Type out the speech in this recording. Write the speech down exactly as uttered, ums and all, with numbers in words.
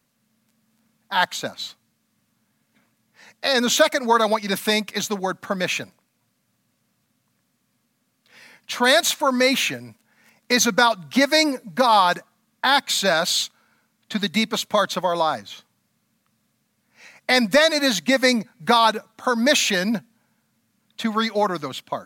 Access. And the second word I want you to think is the word permission. Transformation is about giving God access to the deepest parts of our lives. And then it is giving God permission to reorder those parts.